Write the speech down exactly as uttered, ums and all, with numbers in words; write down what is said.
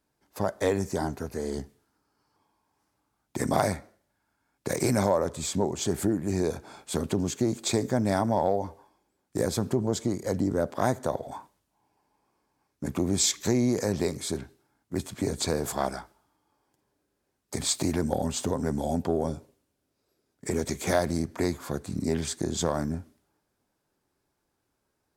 fra alle de andre dage. Det er mig, der indeholder de små selvfølgeligheder, som du måske ikke tænker nærmere over, ja, som du måske alligevel er brægt over. Men du vil skrige af længsel, hvis det bliver taget fra dig. Den stille morgenstund ved morgenbordet, eller det kærlige blik fra din elskedes øjne.